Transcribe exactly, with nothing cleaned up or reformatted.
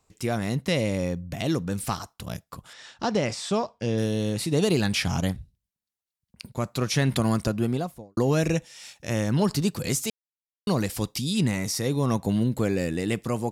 effettivamente bello, ben fatto, ecco. Adesso eh, si deve rilanciare. quattrocentonovantaduemila follower, eh, molti di questi seguono le fotine, seguono comunque le, le, le provocazioni